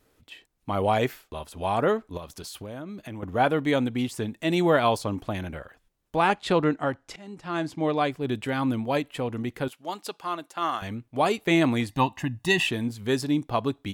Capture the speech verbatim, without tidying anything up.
My wife loves water, loves to swim, and would rather be on the beach than anywhere else on planet Earth. Black children are ten times more likely to drown than white children because once upon a time, white families built traditions visiting public beaches